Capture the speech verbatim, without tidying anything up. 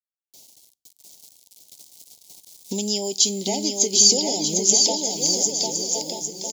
Мне очень нравится веселая музыка.